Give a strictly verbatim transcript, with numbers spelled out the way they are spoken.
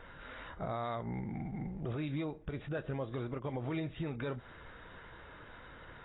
заявил председатель Мосгорисполкома Валентин Горбачев.